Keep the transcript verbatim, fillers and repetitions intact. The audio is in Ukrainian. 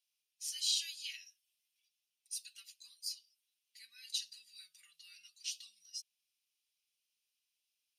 Це що є? Спитав консул, киваючи довгою бородою на коштовності.